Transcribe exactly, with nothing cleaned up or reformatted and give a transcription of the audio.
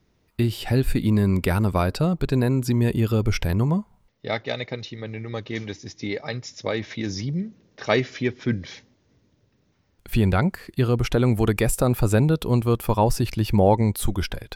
Ich helfe Ihnen gerne weiter. Bitte nennen Sie mir Ihre Bestellnummer. Ja, gerne kann ich Ihnen meine Nummer geben. Das ist die eins zwei vier sieben drei vier fünf. Vielen Dank. Ihre Bestellung wurde gestern versendet und wird voraussichtlich morgen zugestellt.